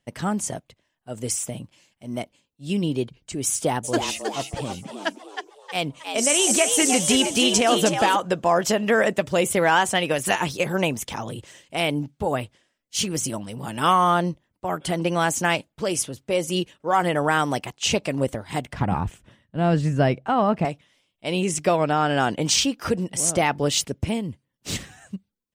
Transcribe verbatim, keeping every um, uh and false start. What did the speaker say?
the concept of this thing, and that you needed to establish a pin. And and then he gets into deep details about the bartender at the place they were last night. He goes, ah, yeah, her name's Kelly. And boy, she was the only one on bartending last night. Place was busy, running around like a chicken with her head cut off. And I was just like, oh, okay. And he's going on and on. And she couldn't Whoa. establish the pin.